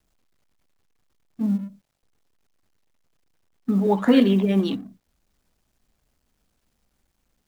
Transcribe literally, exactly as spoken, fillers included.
嗯嗯，我可以理解你。